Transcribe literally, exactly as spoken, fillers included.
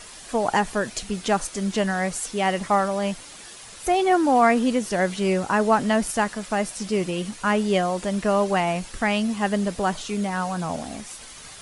full effort to be just and generous, he added heartily. Say no more, he deserves you. I want no sacrifice to duty. I yield and go away, praying heaven to bless you now and always.